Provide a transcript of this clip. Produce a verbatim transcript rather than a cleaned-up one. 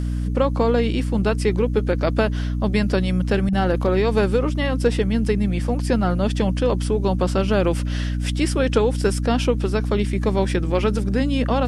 ProColej i fundacje Grupy P K P objęto nim terminale kolejowe wyróżniające się między innymi funkcjonalnością czy obsługą pasażerów. W ścisłej czołówce z Kaszub zakwalifikował się dworzec w Gdyni oraz